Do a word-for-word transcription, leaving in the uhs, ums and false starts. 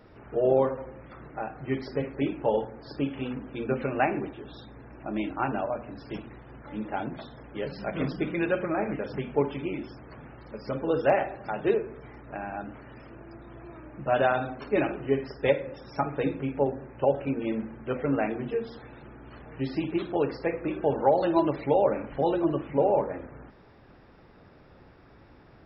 Or uh, you expect people speaking in different languages. I mean, I know I can speak in tongues. Yes, I can speak in a different language. I speak Portuguese. As simple as that. I do. Um, but, um, you know, you expect something, people talking in different languages. You see people, expect people rolling on the floor and falling on the floor and